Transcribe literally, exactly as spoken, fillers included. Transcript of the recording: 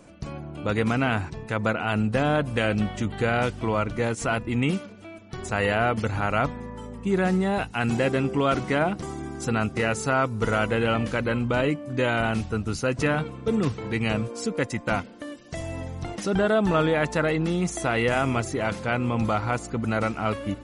Bagaimana kabar Anda dan juga keluarga saat ini? Saya berharap kiranya Anda dan keluarga senantiasa berada dalam keadaan baik dan tentu saja penuh dengan sukacita. Saudara, melalui acara ini saya masih akan membahas kebenaran Alkitab